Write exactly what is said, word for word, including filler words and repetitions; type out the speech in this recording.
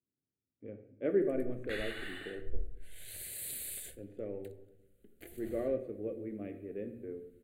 Yeah, everybody wants their life to be careful. And so, regardless of what we might get into,